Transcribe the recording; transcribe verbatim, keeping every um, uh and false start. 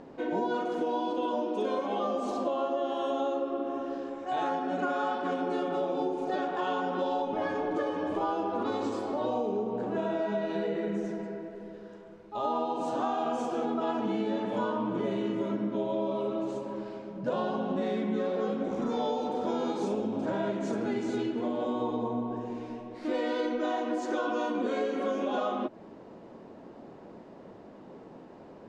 Hoort God om te ontspannen en raken de behoefte aan momenten van rust ook kwijt. Als haast de manier van leven wordt, dan neem je een groot gezondheidsrisico. Geen mens kan een leven lang